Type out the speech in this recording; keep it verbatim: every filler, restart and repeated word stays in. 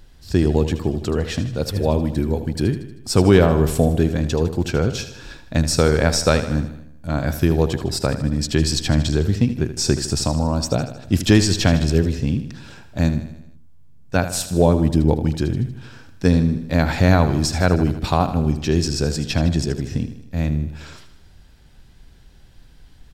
theological direction. That's yeah. why we do what we do. So we are a Reformed evangelical church, and so our statement, uh, our theological statement is Jesus changes everything. That seeks to summarise that. If Jesus changes everything, and that's why we do what we do, then our how is how do we partner with Jesus as he changes everything? And